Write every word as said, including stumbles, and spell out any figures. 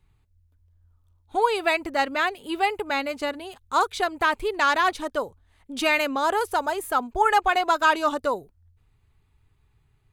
હું ઇવેન્ટ દરમિયાન ઇવેન્ટ મેનેજરની અક્ષમતાથી નારાજ હતો, જેણે મારો સમય સંપૂર્ણપણે બગાડ્યો હતો.